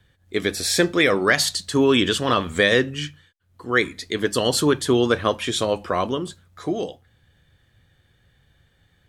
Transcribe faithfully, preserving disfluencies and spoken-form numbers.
If it's a, simply a rest tool, you just want to veg, great. If it's also a tool that helps you solve problems, cool.